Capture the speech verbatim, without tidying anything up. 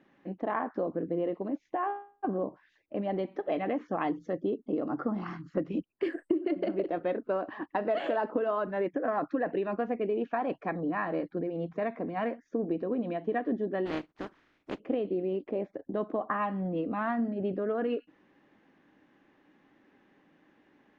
entrato per vedere come stavo e mi ha detto, bene, adesso alzati. E io, ma come alzati? Avete aperto, aperto la colonna, ha detto, no, no, tu la prima cosa che devi fare è camminare, tu devi iniziare a camminare subito. Quindi mi ha tirato giù dal letto e credimi che s- dopo anni, ma anni di dolori